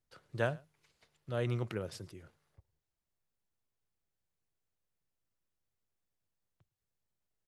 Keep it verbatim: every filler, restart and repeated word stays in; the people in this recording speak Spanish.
¿Ya? No hay ningún problema de sentido.